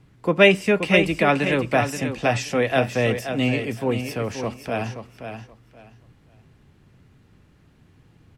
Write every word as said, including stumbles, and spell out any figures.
Gobeithio cei di gael rhywbeth sy'n plesio i yfed neu i fwyta o siopa.